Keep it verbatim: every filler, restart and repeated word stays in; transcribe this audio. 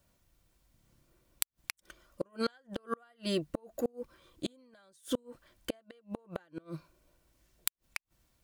Ronaldo luali poku inang su kebe bo bano.